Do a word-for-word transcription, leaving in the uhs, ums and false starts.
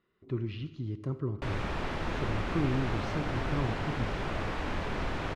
Mythologie qui est implantée sur la commune de Saint-Quentin en Coudray.